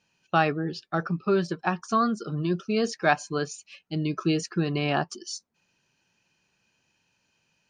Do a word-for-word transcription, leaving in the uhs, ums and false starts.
fibers are composed of axons of nucleus gracilis and nucleus cuneatus.